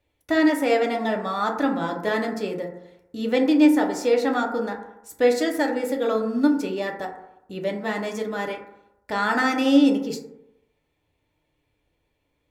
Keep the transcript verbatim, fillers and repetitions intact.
സ്ഥാന സേവനങ്ങൾ മാത്രം വാഗ്ദാനം ചെയ്ത് ഇവന്റിനെ സവിശേഷമാക്കുന്ന സ്പെഷ്യൽ സർവീസുകളൊന്നും ചെയ്യാത്ത ഇവന്റ് മാനേജർമാരെ കാണാനേ എനിക്കിഷ്ടം.